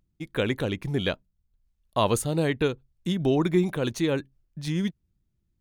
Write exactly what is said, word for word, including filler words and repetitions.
ഈ കളി കളിക്കുന്നില്ല. അവസാനായിട്ട് ഈ ബോഡ് ഗെയിം കളിച്ചയാൾ ജീവി